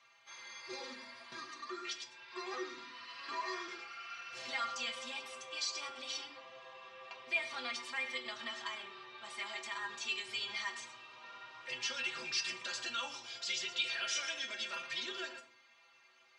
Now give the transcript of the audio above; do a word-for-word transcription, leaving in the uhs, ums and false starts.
Glaubt ihr es jetzt, ihr Sterblichen? Wer von euch zweifelt noch nach allem, was er heute Abend hier gesehen hat? Entschuldigung, stimmt das denn auch? Sie sind die Herrscherin über die Vampire?